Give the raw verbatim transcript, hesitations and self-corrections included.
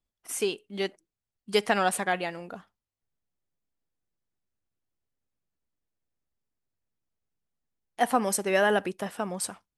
Sí, yo, yo esta no la sacaría nunca. Es famosa, te voy a dar la pista, es famosa.